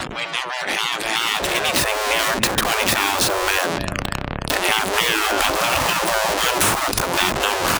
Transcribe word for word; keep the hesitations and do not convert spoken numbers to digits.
We never have had anything near to twenty thousand men, and have now but little over one-fourth of that number.